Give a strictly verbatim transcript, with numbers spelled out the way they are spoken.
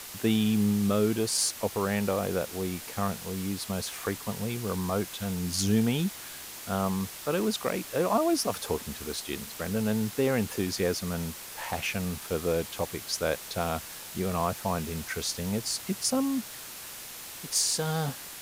The modus operandi that we currently use most frequently, remote and Zoomy. Um, but it was great. I always love talking to the students, Brendan, and their enthusiasm and passion for the topics that uh, you and I find interesting. It's it's um it's uh,